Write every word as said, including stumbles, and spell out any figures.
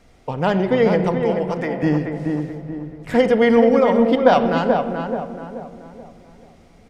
ก่อนหน้านี้ก็ยังเห็นทำตัวปกติดีใครจะไปรู้หรอกเขาคิดแบบนั้น